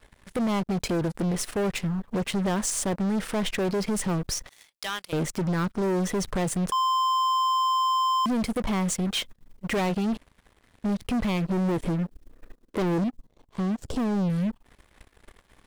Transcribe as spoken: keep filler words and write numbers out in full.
The magnitude of the misfortune which thus suddenly frustrated his hopes, Dantes did not lose his presence into the passage, dragging his companion with him. Then, half carrying